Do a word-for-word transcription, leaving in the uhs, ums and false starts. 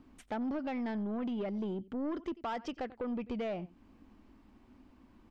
ಸ್ತಂಭಗಳನ್ನ ನೋಡಿ ಅಲ್ಲಿ ಪೂರ್ತಿ ಪಾಚಿ ಕಟ್ಕೊಂಡ್ಬಿಟ್ಟಿದೆ.